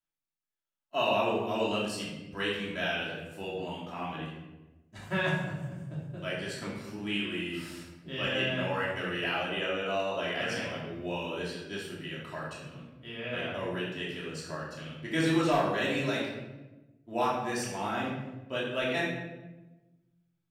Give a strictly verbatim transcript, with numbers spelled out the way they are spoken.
Oh, I would I would love to see Breaking Bad as a full-blown comedy. Like, just completely, like, Yeah. ignoring the reality of it all. Like, I'd say, like, Right. "Whoa, this is this would be a cartoon." Like, Yeah. a ridiculous cartoon. Because it was already, like, walk this line, but, like and